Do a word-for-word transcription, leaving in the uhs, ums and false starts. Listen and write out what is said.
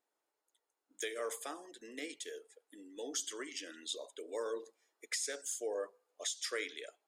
They are found native in most regions of the world except for Australia.